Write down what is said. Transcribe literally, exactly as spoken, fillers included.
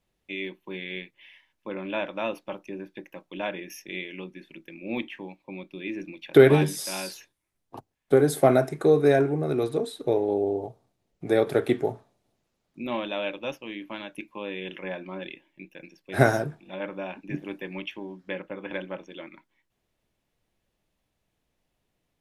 Eh, fue, fueron la verdad dos partidos espectaculares, eh, los disfruté mucho, como tú dices, muchas ¿Tú eres, faltas. tú eres fanático de alguno de los dos o de otro equipo? No, la verdad soy fanático del Real Madrid, entonces pues la verdad disfruté mucho ver perder al Barcelona.